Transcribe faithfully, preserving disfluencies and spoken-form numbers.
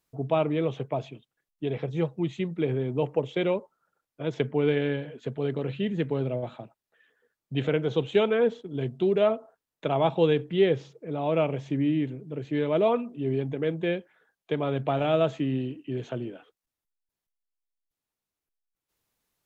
ocupar bien los espacios. Y en ejercicios muy simples de dos por cero eh, se, puede, se puede corregir y se puede trabajar. Diferentes opciones, lectura, trabajo de pies a la hora de recibir, de recibir el balón y evidentemente tema de paradas y, y de salidas.